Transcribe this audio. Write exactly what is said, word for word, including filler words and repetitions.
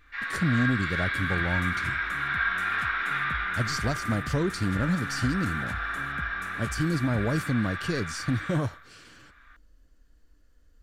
community that I can belong to. I just left my pro team. I don't have a team anymore. My team is my wife and my kids.